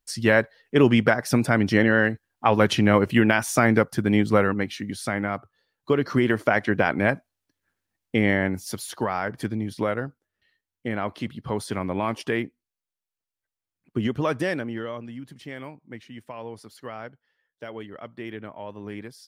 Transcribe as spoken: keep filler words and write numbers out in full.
yet. It'll be back sometime in January. I'll let you know. If you're not signed up to the newsletter, make sure you sign up. Go to creator factor dot net and subscribe to the newsletter. And I'll keep you posted on the launch date. But you're plugged in. I mean, you're on the YouTube channel. Make sure you follow and subscribe. That way you're updated on all the latest.